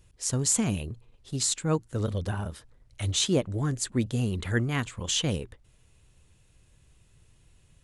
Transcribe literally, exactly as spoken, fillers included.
So saying, he stroked the little dove, and she at once regained her natural shape.